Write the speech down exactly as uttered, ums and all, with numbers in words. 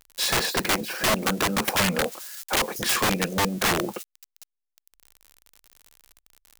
assist against Finland in the final, helping Sweden win gold.